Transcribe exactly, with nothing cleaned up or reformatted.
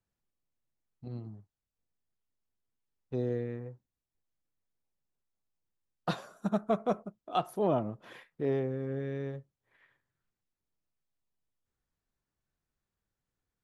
うん。へえ。あ、そうなの。へえ。